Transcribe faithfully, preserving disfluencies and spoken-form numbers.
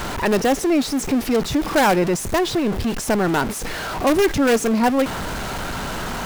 and the destinations can feel too crowded, especially in peak summer months. Over-tourism heavily